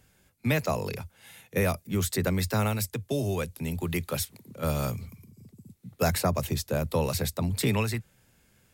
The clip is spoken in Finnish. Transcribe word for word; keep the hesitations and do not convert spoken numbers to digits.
metallia. Ja just sitä, mistä hän aina sitten puhuu, että niin kuin dikkas äh, Black Sabbathista ja tollasesta. Mutta siinä oli sitten